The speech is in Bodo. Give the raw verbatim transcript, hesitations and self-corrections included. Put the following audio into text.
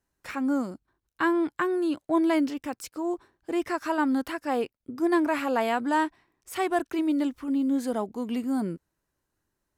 खाङो। आं आंनि अनलाइन रैखाथिखौ रैखा खालामनो थाखाय गोनां राहा लायाब्ला साइबार क्रिमिनेलफोरनि नोजोराव गोग्लैगोन।